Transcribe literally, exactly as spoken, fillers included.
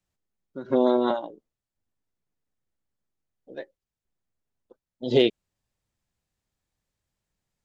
हाँ। अरे,